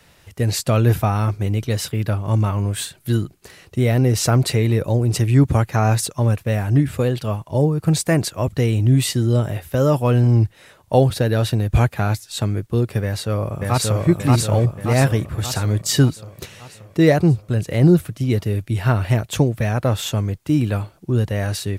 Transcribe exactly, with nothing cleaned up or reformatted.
Den stolte far med Niklas Ritter og Magnus Hvid. Det er en samtale- og interviewpodcast om at være ny forældre og konstant opdage nye sider af faderrollen. Og så er det også en podcast, som både kan være så, ret så hyggelig og lærerig på samme tid. Det er den blandt andet, fordi at vi har her to værter, som deler ud af deres